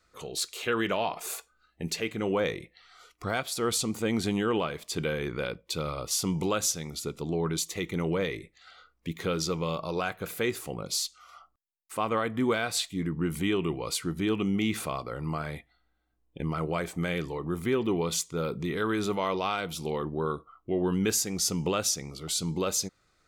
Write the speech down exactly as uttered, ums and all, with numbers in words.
carried off and taken away. Perhaps there are some things in your life today that uh, some blessings that the Lord has taken away because of a, a lack of faithfulness. Father, I do ask you to reveal to us, reveal to me, Father, and my and my wife May, Lord, reveal to us the, the areas of our lives, Lord, where, where we're missing some blessings or some blessings